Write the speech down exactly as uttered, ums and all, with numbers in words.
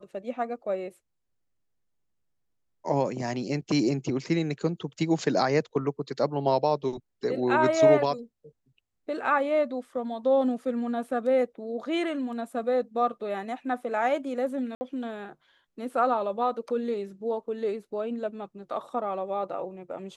فدي حاجة كويسة. اه يعني انت انت قلت لي انك انتوا بتيجوا في الاعياد كلكم تتقابلوا مع بعض وبت- في وبتزوروا بعض. الأعياد في الأعياد وفي رمضان وفي المناسبات وغير المناسبات برضو، يعني احنا في العادي لازم نروح ن... نسأل على بعض كل أسبوع كل أسبوعين لما بنتأخر على بعض أو نبقى مش